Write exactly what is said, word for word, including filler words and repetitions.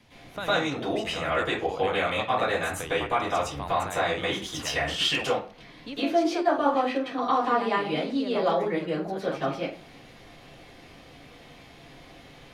贩运毒品而被捕后，两名澳大利亚男子被巴厘岛警方在媒体前示众。一份新的报告声称，澳大利亚原异业劳务人员工作条件